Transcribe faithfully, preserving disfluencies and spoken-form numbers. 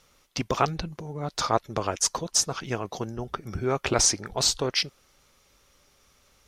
Die Brandenburger traten bereits kurz nach ihrer Gründung im höherklassigen ostdeutschen